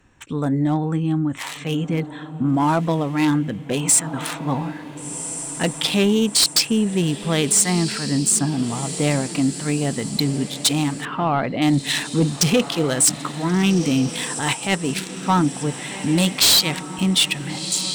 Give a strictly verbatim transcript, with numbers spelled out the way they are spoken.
linoleum with faded marble around the base of the floor. A cage T V played Sanford and Son while Derek and three other dudes jammed hard and ridiculous, grinding a heavy funk with makeshift instruments.